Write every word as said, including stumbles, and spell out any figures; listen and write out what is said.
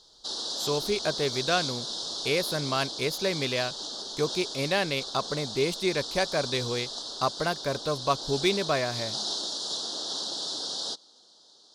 ਸੋਫ਼ੀ ਅਤੇ ਵਿਦਾ ਨੂੰ ਇਹ ਸਨਮਾਨ ਇਸ ਲਈ ਮਿਲਿਆ ਕਿਉਂਕਿ ਇਨ੍ਹਾਂ ਨੇ ਆਪਣੇ ਦੇਸ਼ ਦੀ ਰੱਖਿਆ ਕਰਦੇ ਹੋਏ ਆਪਣਾ ਕਰਤੱਵ ਬਾਖੂਬੀ ਨਿਭਾਇਆ ਹੈ।